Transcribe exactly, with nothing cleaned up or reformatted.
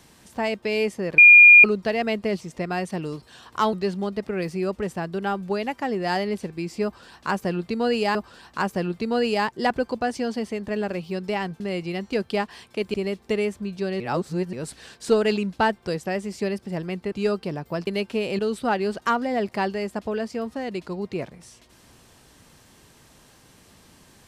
Esta E P S de voluntariamente del sistema de salud a un desmonte progresivo, prestando una buena calidad en el servicio hasta el último día. Hasta el último día, la preocupación se centra en la región de Medellín, Antioquia, que tiene tres millones de usuarios. Sobre el impacto de esta decisión, especialmente Antioquia, la cual tiene que los usuarios, habla el alcalde de esta población, Federico Gutiérrez.